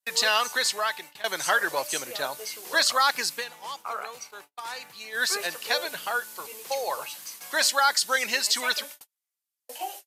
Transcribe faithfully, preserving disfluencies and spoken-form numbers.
to town. Chris Rock and Kevin Hart are both coming to town. Chris Rock has been off the road for five years and Kevin Hart for four. Chris Rock's bringing his tour through.